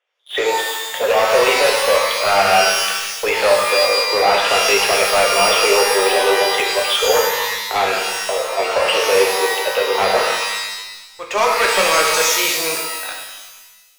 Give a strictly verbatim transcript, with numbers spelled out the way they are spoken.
Seems a lot believe it, but uh, we felt that the last twenty, twenty-five minutes we hoped there was only one team that score, and uh, unfortunately it didn't happen. We'll talk about sort of as the season